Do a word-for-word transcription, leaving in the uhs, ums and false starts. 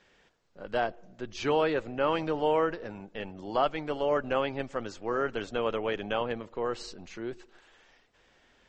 Uh, that the joy of knowing the Lord and, and loving the Lord, knowing him from his word, there's no other way to know him, of course, in truth,